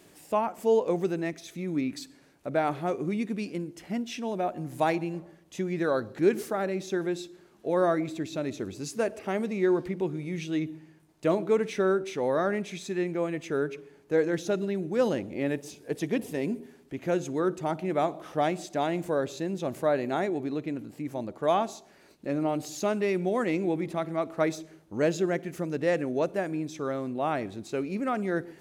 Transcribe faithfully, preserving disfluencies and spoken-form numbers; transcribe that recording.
thoughtful over the next few weeks about how, who you could be intentional about inviting to either our Good Friday service or our Easter Sunday service. This is that time of the year where people who usually don't go to church or aren't interested in going to church, they're, they're suddenly willing. And it's it's a good thing because we're talking about Christ dying for our sins on Friday night. We'll be looking at the thief on the cross. And then on Sunday morning, we'll be talking about Christ resurrected from the dead and what that means for our own lives. And so even on your